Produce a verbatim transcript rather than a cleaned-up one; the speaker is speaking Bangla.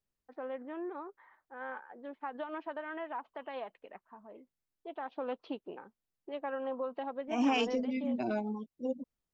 চলাচলের জন্য আহ যে সা- জনসাধারণের রাস্তাটাই আটকে রাখা হয়, যেটা আসলে ঠিক না। যে কারণে বলতে হবে যে হ্যাঁ, এই আমাদের যে দেশে।